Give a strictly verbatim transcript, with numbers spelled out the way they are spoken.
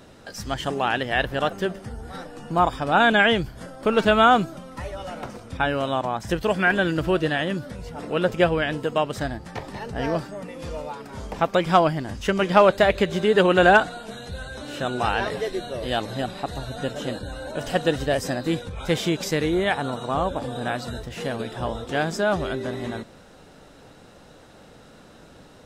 بس ما شاء الله عليه يعرف يرتب. مرحبا نعيم، كله تمام؟ حي والله راس. حي والله راس. تبي تروح معنا للنفود يا نعيم ولا تقهوي عند بابا سنن؟ ايوه حط القهوه هنا. تشم القهوه تاكد جديده ولا لا؟ ان شاء الله عليك. يلا يلا حطها في الدرج هنا. افتح الدرج ذا سنة دي. تشيك سريع على الغراض. عندنا عزبة الشاي والقهوة جاهزة، وعندنا هنا